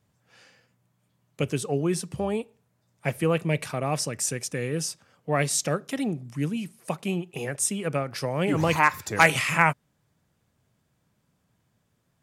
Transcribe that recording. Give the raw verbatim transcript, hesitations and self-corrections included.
But there's always a point, I feel like my cutoff's like six days, where I start getting really fucking antsy about drawing. You I'm like, have to. I have